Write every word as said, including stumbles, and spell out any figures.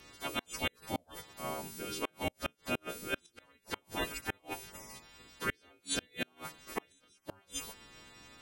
And that's the way forward. Um, there's I hope that uh, this very complex bill presents a uh, crisis for us.